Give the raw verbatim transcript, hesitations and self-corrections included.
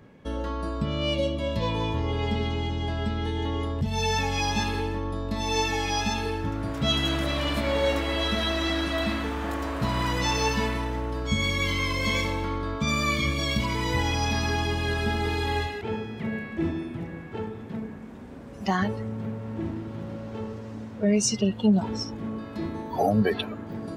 Dad, where is he taking us? Home, beta.